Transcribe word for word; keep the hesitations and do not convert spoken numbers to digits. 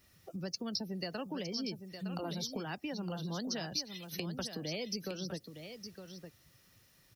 Vaig començar fent teatre al col·legi, a les escolàpies, amb les monges, fent pastorets i coses de...